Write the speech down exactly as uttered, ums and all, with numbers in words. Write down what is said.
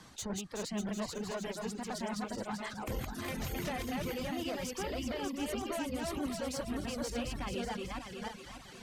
Solito siempre me subo desde esta pasada semana. Carla, Miguel, la escuela y veinticinco años juntos ofreciéndote calidad.